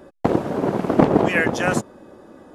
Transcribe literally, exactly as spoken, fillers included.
We are just